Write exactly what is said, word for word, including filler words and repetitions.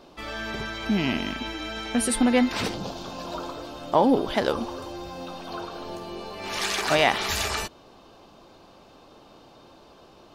Hmm. Where's this one again? Oh, hello. Oh yeah.